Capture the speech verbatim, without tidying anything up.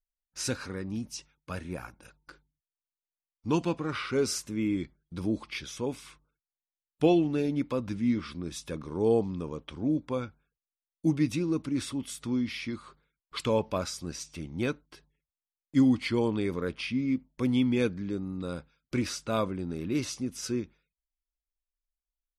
сохранить порядок. Но по прошествии двух часов полная неподвижность огромного трупа убедила присутствующих, что опасности нет, и ученые-врачи по немедленно приставленной лестнице